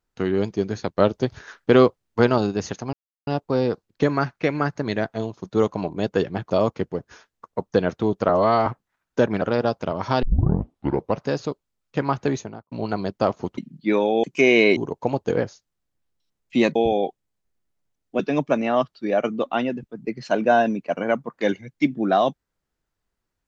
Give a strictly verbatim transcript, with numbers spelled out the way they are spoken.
Yo yo entiendo esa parte, pero bueno, de cierta manera, pues, ¿qué más, qué más te mira en un futuro como meta? Ya me has contado que, pues, obtener tu trabajo, terminar la carrera, trabajar, pero aparte de eso, ¿qué más te visiona como una meta Yo que, futuro? ¿Cómo te ves? fíjate, yo, yo tengo planeado estudiar dos años después de que salga de mi carrera porque el estipulado